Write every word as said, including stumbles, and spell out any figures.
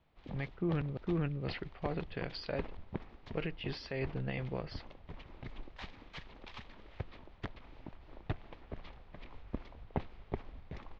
McGoohan was reported to have said, "What did you say the name was?"